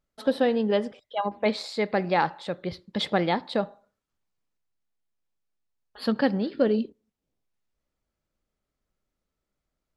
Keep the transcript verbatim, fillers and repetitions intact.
Conosco solo in inglese che si chiama pesce pagliaccio. Pes- Pesce pagliaccio? Sono carnivori?